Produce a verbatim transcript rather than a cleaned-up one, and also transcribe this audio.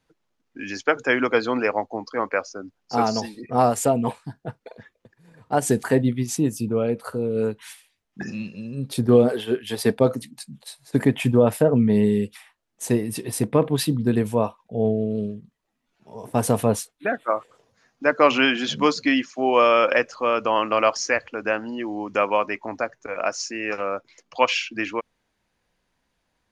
J'espère que tu as eu l'occasion de les rencontrer en personne. Sauf Ah non, si... ah ça non. Ah, c'est très difficile. Tu dois être, euh, mm, tu dois, je, je sais pas que tu- ce que tu dois faire, mais c'est, c'est c'est pas possible de les voir en, en face à face. D'accord. D'accord, je, je suppose qu'il faut euh, être dans, dans leur cercle d'amis ou d'avoir des contacts assez euh, proches des joueurs.